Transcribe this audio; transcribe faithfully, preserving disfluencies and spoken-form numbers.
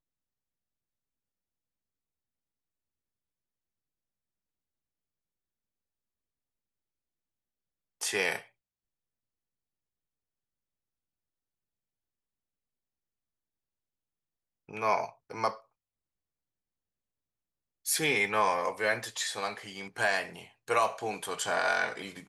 Sì, no, ma sì, no, ovviamente ci sono anche gli impegni, però appunto, cioè, il